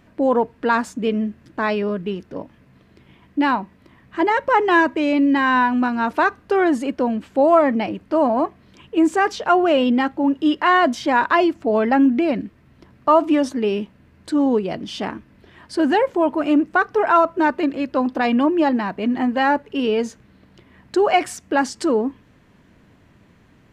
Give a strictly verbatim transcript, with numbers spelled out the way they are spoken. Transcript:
puro plus din tayo dito. Now, hanapan natin ng mga factors itong four na ito in such a way na kung i-add siya ay four lang din. Obviously, two yan siya. So therefore, kung i-factor out natin itong trinomial natin, and that is two x plus two,